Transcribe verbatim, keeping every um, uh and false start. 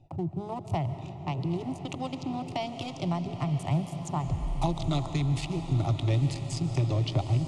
Akuten Notfällen. Bei lebensbedrohlichen Notfällen gilt immer die eins eins zwei. Auch nach dem vierten Advent zieht der deutsche